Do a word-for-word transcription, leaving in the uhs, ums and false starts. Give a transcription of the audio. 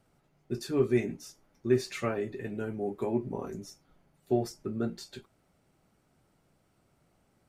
The two events, less trade and no more gold mines, forced the mint to